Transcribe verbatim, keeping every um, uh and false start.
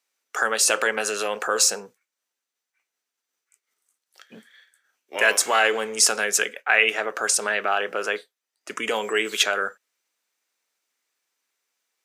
pretty much separate him as his own person. Wow. That's why when you sometimes like I have a person in my body, but it's like we don't agree with each other.